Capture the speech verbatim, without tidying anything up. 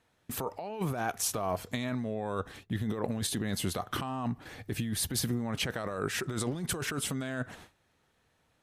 For all of that stuff and more, you can go to only stupid answers dot com. If you specifically want to check out our shirt, there's a link to our shirts from there.